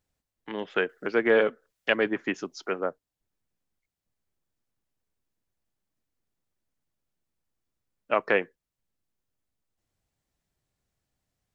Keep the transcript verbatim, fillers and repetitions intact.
Não sei. Mas é que é, é meio difícil de se pensar. Ok.